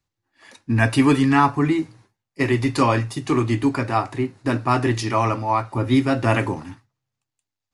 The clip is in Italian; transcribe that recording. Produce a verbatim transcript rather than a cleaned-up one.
Nativo di Napoli, ereditò il titolo di duca d'Atri dal padre Girolamo Acquaviva d'Aragona.